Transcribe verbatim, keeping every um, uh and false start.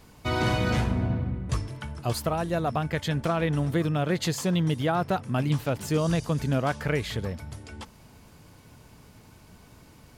Australia, la banca centrale non vede una recessione immediata, ma l'inflazione continuerà a crescere.